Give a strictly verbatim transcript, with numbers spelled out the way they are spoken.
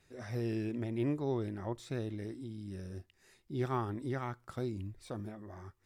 havde man indgået en aftale i øh, Iran-Irak-krigen, som var